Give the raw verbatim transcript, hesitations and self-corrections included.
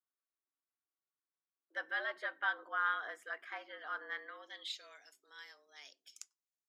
The village of Bungwahl is located on the northern shore of Myall Lake.